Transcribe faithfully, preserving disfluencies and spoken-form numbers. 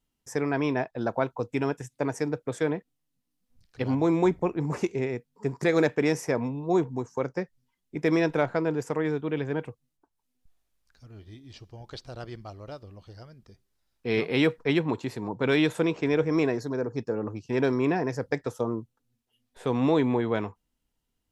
ser una mina en la cual continuamente se están haciendo explosiones, claro. es muy, muy, muy eh, te entrega una experiencia muy, muy fuerte y terminan trabajando en el desarrollo de túneles de metro. Claro, y, y supongo que estará bien valorado, lógicamente. Eh, ¿no? ellos, ellos muchísimo, pero ellos son ingenieros en mina, yo soy metalurgista, pero los ingenieros en mina en ese aspecto son, son muy, muy buenos.